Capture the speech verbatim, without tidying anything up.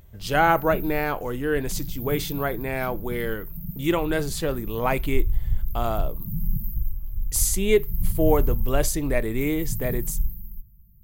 job right now, or you're in a situation right now where you don't necessarily like it, um, see it for the blessing that it is, that it's